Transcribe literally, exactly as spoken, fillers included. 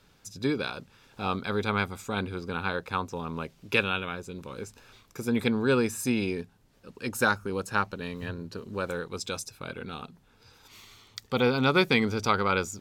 to do that. Um, every time I have a friend who's going to hire counsel, I'm like, get an itemized invoice. Because then you can really see exactly what's happening and whether it was justified or not. But another thing to talk about is